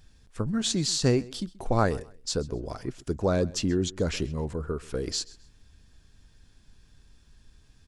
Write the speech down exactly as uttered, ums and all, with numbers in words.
"For mercy's sake, keep quiet," said the wife, the glad tears gushing over her face.